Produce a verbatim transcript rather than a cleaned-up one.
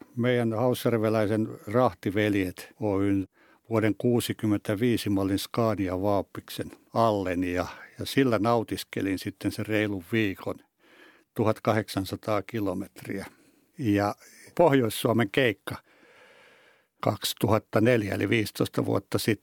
Meidän Hausjärveläisen Rahtiveljet Oyn vuoden kuusikymmentäviisi mallin Scania Vauppiksen alleni ja, ja sillä nautiskelin sitten sen reilun viikon, tuhatkahdeksansataa kilometriä. Ja Pohjois-Suomen keikka kaksituhattaneljä eli viisitoista vuotta sitten.